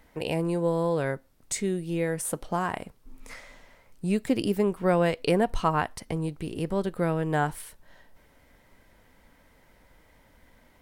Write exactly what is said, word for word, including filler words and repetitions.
an annual or two-year supply. You could even grow it in a pot, and you'd be able to grow enough